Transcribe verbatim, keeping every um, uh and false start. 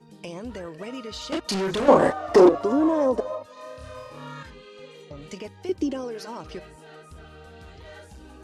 And they're ready to ship to your door. Go to Blue Nile dot com to get fifty dollars off your